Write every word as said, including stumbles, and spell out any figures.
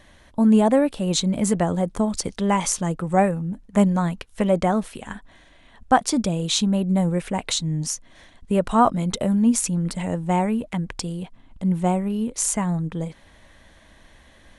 On the other occasion, Isabel had thought it less like Rome than like Philadelphia, but today she made no reflections. The apartment only seemed to her very empty and very soundless.